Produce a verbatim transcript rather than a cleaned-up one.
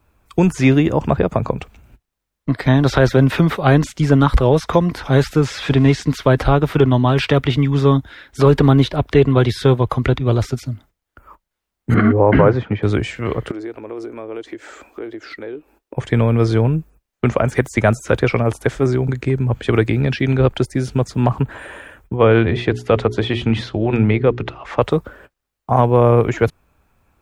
und Siri auch nach Japan kommt. Okay, das heißt, wenn fünf Punkt eins diese Nacht rauskommt, heißt es für die nächsten zwei Tage für den normalsterblichen User sollte man nicht updaten, weil die Server komplett überlastet sind. Ja, weiß ich nicht. Also ich aktualisiere normalerweise immer relativ relativ schnell auf die neuen Versionen. fünf Punkt eins hätte es die ganze Zeit ja schon als Dev-Version gegeben, habe mich aber dagegen entschieden gehabt, das dieses Mal zu machen, weil ich jetzt da tatsächlich nicht so einen Mega-Bedarf hatte. Aber ich werde